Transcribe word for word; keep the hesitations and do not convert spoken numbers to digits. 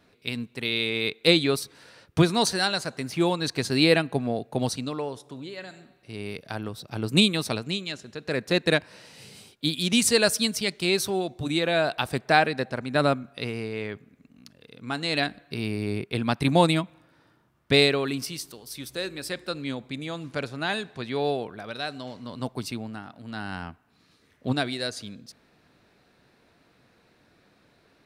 entre ellos, pues no se dan las atenciones que se dieran como, como si no los tuvieran eh, a, los, a los niños, a las niñas, etcétera, etcétera. Y, y dice la ciencia que eso pudiera afectar en determinada eh, manera eh, el matrimonio, pero le insisto, si ustedes me aceptan mi opinión personal, pues yo la verdad no, no, no coincido una, una, una vida sin...